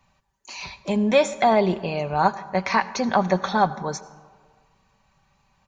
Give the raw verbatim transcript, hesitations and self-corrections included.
In this early era, the captain of the club was